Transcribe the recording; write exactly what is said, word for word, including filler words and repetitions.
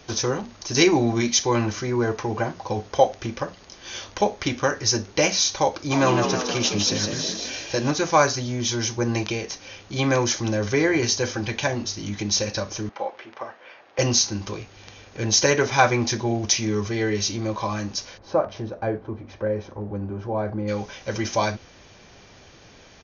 Tutorial. Today we will be exploring a freeware program called PopPeeper. PopPeeper is a desktop email notification service that notifies the users when they get emails from their various different accounts that you can set up through PopPeeper instantly, instead of having to go to your various email clients such as Outlook Express or Windows Live Mail every five